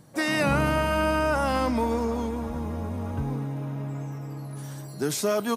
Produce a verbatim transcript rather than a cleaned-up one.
Te amo. Deus sabe o